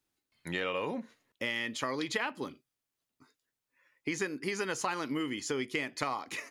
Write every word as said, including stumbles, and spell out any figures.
Hello. And Charlie Chaplin. He's in he's in a silent movie, so he can't talk.